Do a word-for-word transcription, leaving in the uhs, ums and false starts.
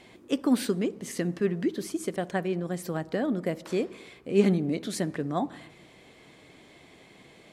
et consommer, parce que c'est un peu le but aussi, c'est faire travailler nos restaurateurs, nos cafetiers, et animer tout simplement.